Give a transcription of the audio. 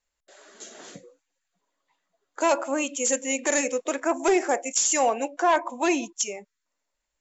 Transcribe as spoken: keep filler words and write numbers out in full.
как выйти из этой игры тут только выход и все ну как выйти